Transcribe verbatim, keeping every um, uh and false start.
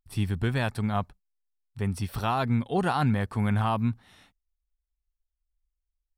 positive Bewertung ab. Wenn Sie Fragen oder Anmerkungen haben,